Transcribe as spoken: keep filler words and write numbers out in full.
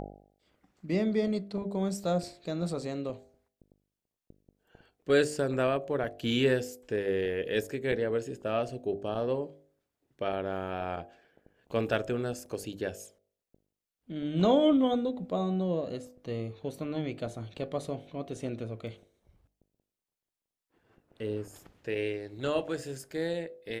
Bien, bien, ¿y tú cómo estás? ¿Qué andas haciendo? Pues andaba por aquí, este, es que quería ver si estabas ocupado para contarte unas cosillas. Mm, No, no ando ocupado, ando, este, justo ando en mi casa. ¿Qué pasó? ¿Cómo te sientes o qué? Este, no, pues es que